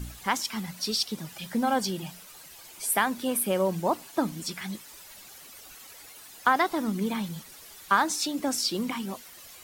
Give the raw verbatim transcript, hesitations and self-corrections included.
確かな知識とテクノロジーで資産形成をもっと身近に。あなたの未来に安心と信頼を。